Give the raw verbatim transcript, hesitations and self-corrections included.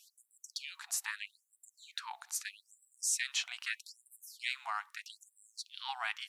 you can then, new token then essentially get a framework that is already